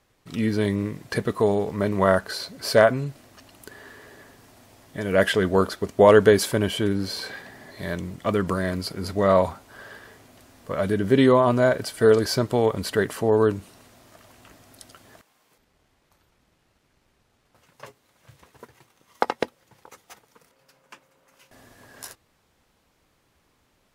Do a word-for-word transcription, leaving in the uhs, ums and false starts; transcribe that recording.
using typical Minwax satin, and it actually works with water-based finishes and other brands as well. But I did a video on that. It's fairly simple and straightforward.